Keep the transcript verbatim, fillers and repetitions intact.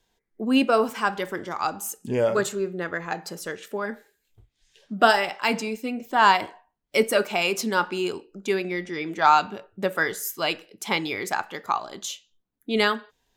we both have different jobs, yeah. which we've never had to search for. But I do think that it's okay to not be doing your dream job the first, like, ten years after college, you know?